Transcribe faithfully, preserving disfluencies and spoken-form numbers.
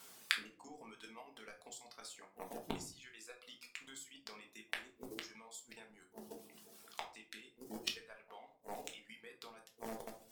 Les cours me demandent de la concentration, et si je les applique tout de suite dans les T P, je m'en souviens mieux. En T P, j'aide Alban et lui met dans la tête.